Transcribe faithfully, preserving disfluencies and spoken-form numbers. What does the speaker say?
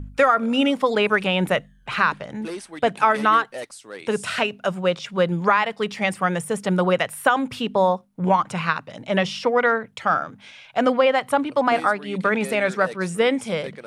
there are meaningful labor gains that happen, but are not the type of which would radically transform the system the way that some people want to happen in a shorter term. And the way that some people might argue Bernie Sanders represented